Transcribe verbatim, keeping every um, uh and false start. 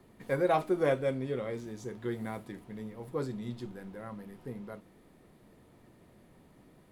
And then after that, then, you know, as I said, going native, meaning, of course, in Egypt, then there are many things, but